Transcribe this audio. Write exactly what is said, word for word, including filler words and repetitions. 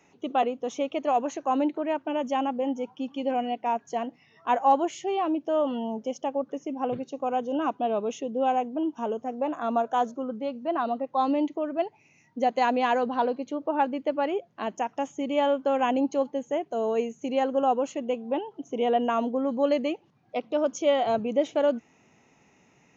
দিতে পারি। তো সেই ক্ষেত্রে অবশ্যই কমেন্ট করে আপনারা জানাবেন যে কি কি ধরনের কাজ চান। আর অবশ্যই আমি তো চেষ্টা করতেছি ভালো কিছু করার জন্য। আপনারা অবশ্যই দোয়া রাখবেন, ভালো থাকবেন, আমার কাজগুলো দেখবেন, আমাকে কমেন্ট করবেন যাতে আমি আরও ভালো কিছু উপহার দিতে পারি। আর চারটা সিরিয়াল তো রানিং চলতেছে, তো ওই সিরিয়ালগুলো অবশ্যই দেখবেন। সিরিয়ালের নামগুলো বলে দিই, একটা হচ্ছে বিদেশ ফেরত